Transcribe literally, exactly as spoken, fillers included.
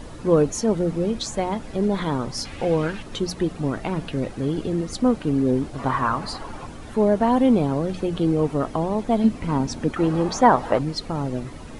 Lord Silverbridge sat in the house, or, to speak more accurately, in the smoking room of the house, for about an hour, thinking over all that had passed between himself and his father.